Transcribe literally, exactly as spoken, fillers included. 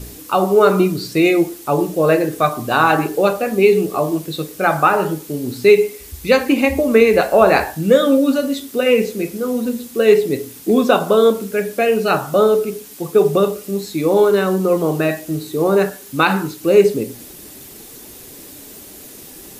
algum amigo seu, algum colega de faculdade ou até mesmo alguma pessoa que trabalha junto com você já te recomenda, olha, não usa displacement, não usa displacement, usa bump, prefere usar bump, porque o bump funciona, o normal map funciona, mais displacement.